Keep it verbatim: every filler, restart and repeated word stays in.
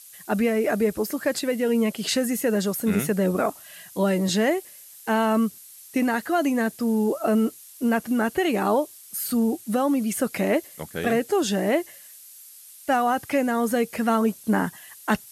aby aj, aby aj posluchači vedeli, nejakých šesťdesiat až osemdesiat mm. eur. Lenže um, tie náklady na, tú, um, na ten materiál sú veľmi vysoké, okay. pretože tá látka je naozaj kvalitná. A